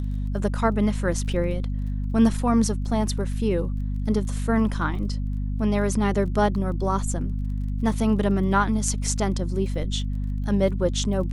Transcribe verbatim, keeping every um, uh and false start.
of the Carboniferous period, when the forms of plants were few, and of the fern kind, when there was neither bud nor blossom, nothing but a monotonous extent of leafage, amid which no